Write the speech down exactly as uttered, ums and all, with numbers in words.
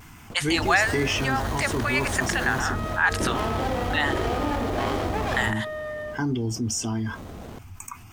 Este igual lleva un tiempo ya que se entrenó, harto. Eh. Eh. Handles Messiah.